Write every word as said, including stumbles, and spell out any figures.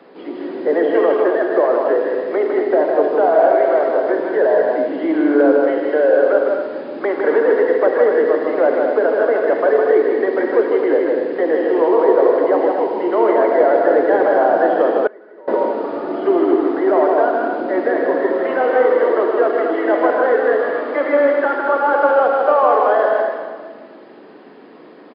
E nessuno se ne accorge, mentre intanto sta arrivando per schierarsi il Bishop, mentre vedete che Patrese continua disperatamente a fare segni, sembra impossibile che nessuno lo veda, lo vediamo tutti noi anche alla telecamera adesso sul pilota, ed ecco che finalmente uno si avvicina a Patrese che viene tampanato da Storm.